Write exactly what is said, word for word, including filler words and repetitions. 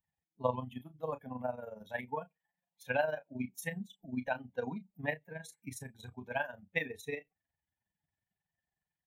La longitud de la canonada de desaigua serà de vuit-cents vuitanta-vuit metres i s'executarà en P V C